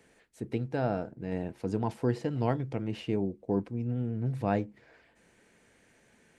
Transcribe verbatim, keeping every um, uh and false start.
Você tenta, né, fazer uma força enorme para mexer o corpo e não, não vai.